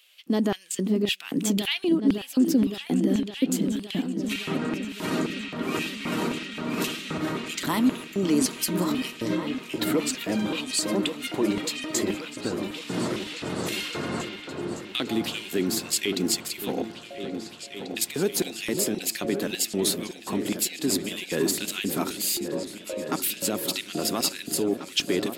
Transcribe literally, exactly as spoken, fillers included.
Na dann sind wir gespannt. Die drei Minuten Lesung zum Wochenende mit Tilsika. Die drei Minuten Lesung zum Wochenende mit Flux Kremhaus und Poet Till Birn. Ugly Clothing since eighteen sixty-four. Es gehört zu den Rätseln des Kapitalismus, warum Kompliziertes billiger ist als Einfaches. Apfelsaft, dem man das Wasser entzog, später